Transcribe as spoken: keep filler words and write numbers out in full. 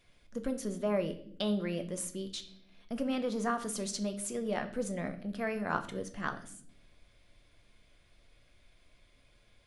The prince was very angry at this speech, and commanded his officers to make Celia a prisoner and carry her off to his palace.